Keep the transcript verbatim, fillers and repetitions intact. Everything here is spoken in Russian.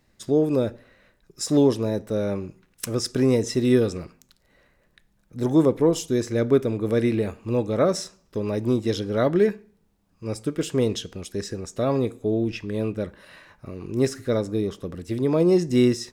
Словно сложно это воспринять серьезно. Другой вопрос, что если об этом говорили много раз, то на одни и те же грабли наступишь меньше, потому что если наставник, коуч, ментор несколько раз говорил, что обрати внимание здесь,